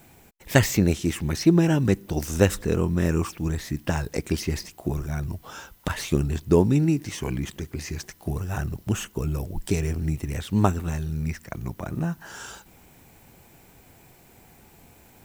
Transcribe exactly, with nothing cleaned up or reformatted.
Θα συνεχίσουμε σήμερα με το δεύτερο μέρος του ρεσιτάλ εκκλησιαστικού οργάνου Passiones Domini της σολίστου του εκκλησιαστικού οργάνου, μουσικολόγου και ερευνήτριας Μαγδαληνής Κανοπανά,